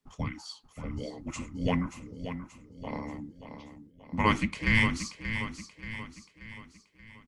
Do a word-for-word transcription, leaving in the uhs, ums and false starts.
place from Wong, which was wonderful, wonderful. Um, but I think Hayes,